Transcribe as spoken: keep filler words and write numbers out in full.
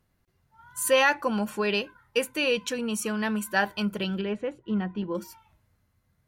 Sea como fuere, este hecho inició una amistad entre ingleses y nativos.